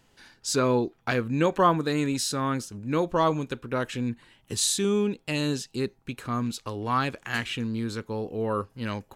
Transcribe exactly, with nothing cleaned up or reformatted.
So I have no problem with any of these songs. I have no problem with the production. As soon as it becomes a live action musical or, you know,